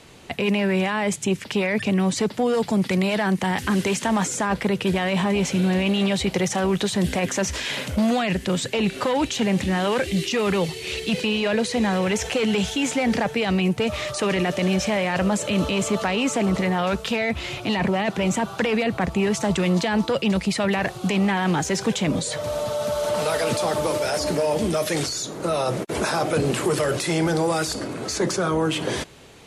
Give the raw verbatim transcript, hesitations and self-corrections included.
N B A, Steve Kerr, que no se pudo contener ante, ante esta masacre que ya deja diecinueve niños y tres adultos en Texas muertos. El coach, el entrenador, lloró y pidió a los senadores que legislen rápidamente sobre la tenencia de armas en ese país. El entrenador Kerr, en la rueda de prensa previa al partido, estalló en llanto y no quiso hablar de nada más. Escuchemos. I'm not going to talk about basketball. Nothing's uh, happened with our team in the last six hours.